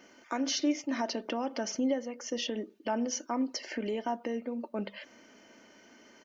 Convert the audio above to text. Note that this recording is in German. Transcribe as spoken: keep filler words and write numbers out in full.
Anschließend hat er dort das Niedersächsische Landesamt für Lehrerbildung und